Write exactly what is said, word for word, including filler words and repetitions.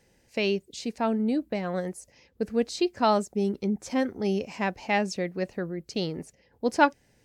faith, she found new balance with what she calls being intently haphazard with her routines. We'll talk